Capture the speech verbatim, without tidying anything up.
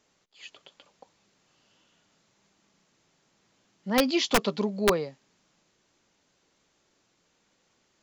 И что-то другое. Найди что-то другое.